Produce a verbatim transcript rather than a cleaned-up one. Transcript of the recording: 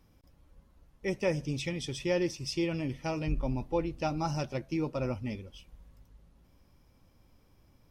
Estas distinciones sociales hicieron el Harlem cosmopolita más atractivo para los negros.